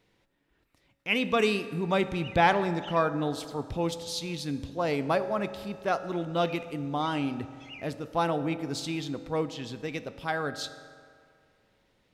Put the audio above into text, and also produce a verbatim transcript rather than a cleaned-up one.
Anybody who might be battling the Cardinals for postseason play might want to keep that little nugget in mind as the final week of the season approaches. If they get the Pirates